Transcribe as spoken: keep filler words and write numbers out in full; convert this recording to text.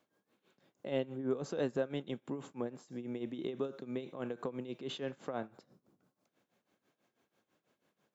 And we will also examine improvements we may be able to make on the communication front.